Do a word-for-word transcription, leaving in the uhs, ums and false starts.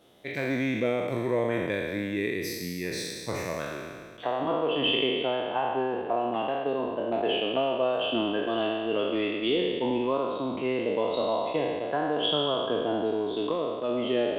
E t'arriva probabilmente a rie e sias pašalani. سلامات باشین شگفت‌های هر سلام ادب دارم خدمت شما و شنوندگان عزیز رادیو ای بی اس. امیدوار هستم که لباس عافیت و تن داشته و از گزند روزگار و ویژه